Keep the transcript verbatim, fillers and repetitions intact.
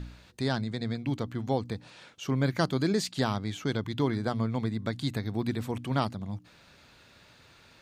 anni viene venduta più volte sul mercato delle schiavi. I suoi rapitori le danno il nome di Bakita, che vuol dire fortunata, ma non